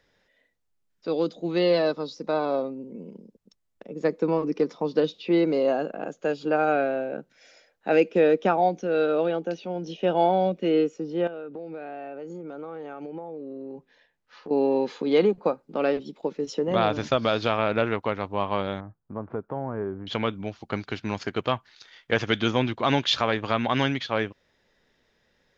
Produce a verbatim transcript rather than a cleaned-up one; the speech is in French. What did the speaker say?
te retrouver, enfin, je sais pas euh, exactement de quelle tranche d'âge tu es, mais à, à cet âge-là, euh, avec euh, quarante euh, orientations différentes et se dire, euh, bon, bah, vas-y, maintenant, il y a un moment où faut, faut y aller, quoi, dans la vie professionnelle. Bah, c'est ça, bah, genre, là, je, quoi, je vais avoir euh, vingt-sept ans et je suis en mode, bon, faut quand même que je me lance quelque part. Et là, ça fait deux ans, du coup, un an que je travaille vraiment, un an et demi que je travaille